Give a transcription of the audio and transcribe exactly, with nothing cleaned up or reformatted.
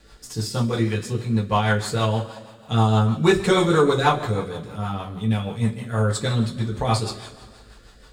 to somebody that's looking to buy or sell um, with COVID or without COVID, um, you know, in, or it's going to do the process.